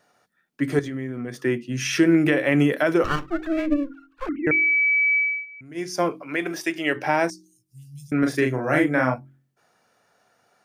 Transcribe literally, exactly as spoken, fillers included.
because you made a mistake. You shouldn't get any other opportunity. You made some made a mistake in your past. You're making a mistake right now.